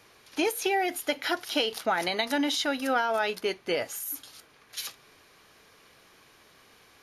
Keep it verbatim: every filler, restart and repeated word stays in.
This here is the cupcake one, and I'm going to show you how I did this.